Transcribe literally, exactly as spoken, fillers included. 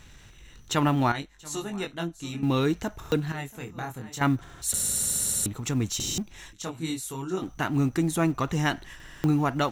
Trong năm ngoái, số doanh nghiệp đăng ký mới thấp hơn hai phẩy ba phần trăm hai nghìn không trăm mười chín, trong khi số lượng tạm ngừng kinh doanh có thời hạn ngừng hoạt động